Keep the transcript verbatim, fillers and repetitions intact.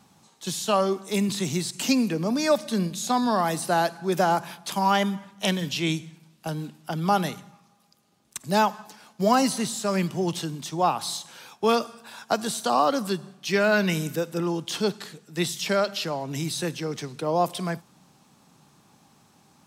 to sow into his kingdom. And we often summarize that with our time, energy, and, and money. Now, why is this so important to us? Well, at the start of the journey that the Lord took this church on, he said, you're to go after my